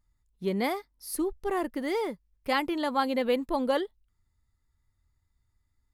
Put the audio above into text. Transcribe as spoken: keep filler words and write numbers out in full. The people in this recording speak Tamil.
என்ன சூப்பரா இருக்குது, கேன்டீன்ல வாங்கின வெண்பொங்கல்.